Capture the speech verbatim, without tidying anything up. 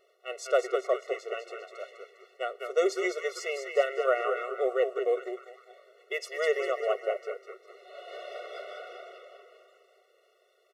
and study the properties of antimatter. Now, for those of you that have seen Dan Brown or read the book, it's really not like that.